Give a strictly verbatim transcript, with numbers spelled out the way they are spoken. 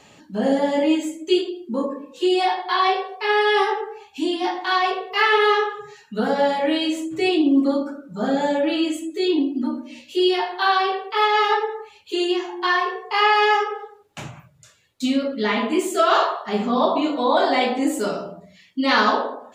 Where is the book? Here I am, here I am. Where is the book? Where is the book? Here I am, here I am. Do you like this song? I hope you all like this song. Now,